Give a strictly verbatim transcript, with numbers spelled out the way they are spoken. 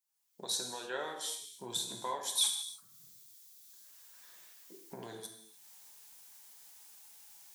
vão ser melhores os impostos. Muito.